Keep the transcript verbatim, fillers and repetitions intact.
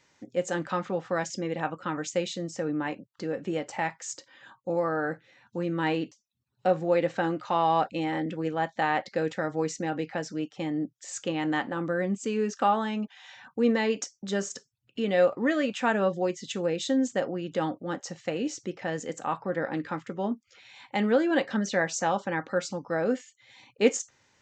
it's uncomfortable for us maybe to have a conversation, so we might do it via text, or we might avoid a phone call and we let that go to our voicemail because we can scan that number and see who's calling. We might just, you know, really try to avoid situations that we don't want to face because it's awkward or uncomfortable. And really, when it comes to ourself and our personal growth, it's